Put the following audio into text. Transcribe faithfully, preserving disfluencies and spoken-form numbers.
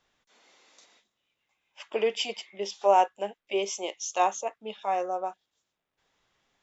включить бесплатно песни стаса михайлова